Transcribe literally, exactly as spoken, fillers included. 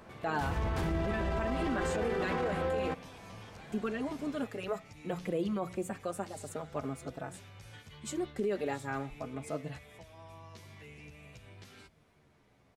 Para mí el mayor engaño es que, tipo, en algún punto nos creímos, nos creímos que esas cosas las hacemos por nosotras. Y yo no creo que las hagamos por nosotras.